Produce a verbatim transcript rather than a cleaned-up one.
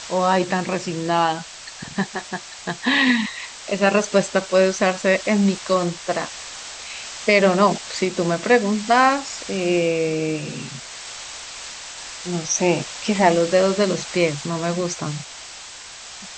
O ay, tan resignada. Esa respuesta puede usarse en mi contra, pero no, si tú me preguntas, eh, no sé, quizá los dedos de los pies no me gustan.